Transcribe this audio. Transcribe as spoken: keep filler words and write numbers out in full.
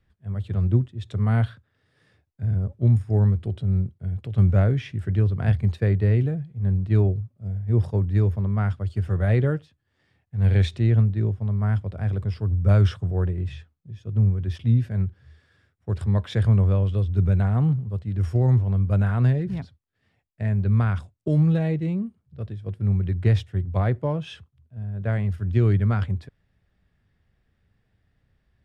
En wat je dan doet, is de maag uh, omvormen tot een, uh, tot een buis. Je verdeelt hem eigenlijk in twee delen. In een deel, uh, heel groot deel van de maag wat je verwijdert. En een resterend deel van de maag wat eigenlijk een soort buis geworden is. Dus dat noemen we de sleeve. En voor het gemak zeggen we nog wel eens dat is de banaan. Omdat die de vorm van een banaan heeft. Ja. En de maagomleiding, dat is wat we noemen de gastric bypass. Uh, daarin verdeel je de maag in twee.